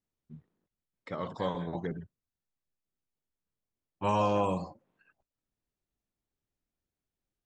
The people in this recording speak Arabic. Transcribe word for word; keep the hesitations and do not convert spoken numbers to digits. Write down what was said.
كأرقام وكده. اه